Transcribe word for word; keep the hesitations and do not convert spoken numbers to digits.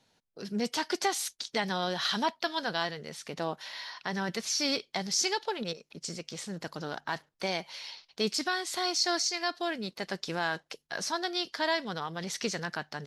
めちゃくちゃ好き、あの、ハマったものがあるんですけど、あの、私、あの、シンガポールに一時期住んだことがあって、で、一番最初シンガポールに行った時は、けそんなに辛いものはあまり好きじゃなかったん